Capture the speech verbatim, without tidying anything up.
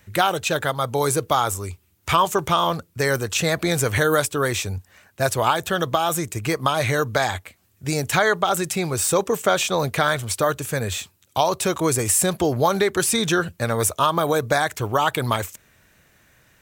Gotta check out my boys at Bosley. Pound for pound, they are the champions of hair restoration. That's why I turned to Bosley to get my hair back. The entire Bosley team was so professional and kind from start to finish. All it took was a simple one-day procedure, and I was on my way back to rocking my... F-